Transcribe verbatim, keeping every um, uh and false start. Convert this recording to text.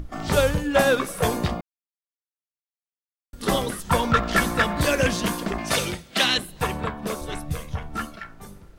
Je le sens. Transforme mes critères biologiques. Je casse, développe notre esprit critique.